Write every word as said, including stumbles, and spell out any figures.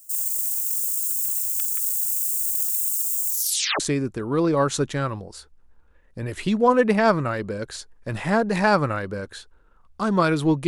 Say that there really are such animals. And if he wanted to have an ibex, and had to have an ibex, I might as well get